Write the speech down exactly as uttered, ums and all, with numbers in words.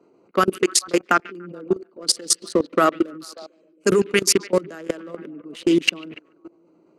conflicts by tackling the root causes to solve problems through principled dialogue and negotiation.